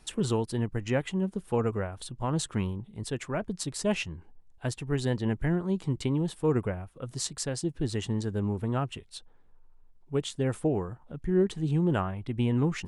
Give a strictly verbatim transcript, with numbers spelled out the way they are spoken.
This results in a projection of the photographs upon a screen in such rapid succession as to present an apparently continuous photograph of the successive positions of the moving objects, which therefore appear to the human eye to be in motion.